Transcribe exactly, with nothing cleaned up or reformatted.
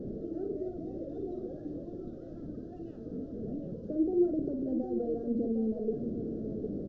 ಕಂಠಮಾಡಿ ಪಟ್ಟಣದ ಬೈರಾನ್ ಜಮೀನಿನಲ್ಲಿ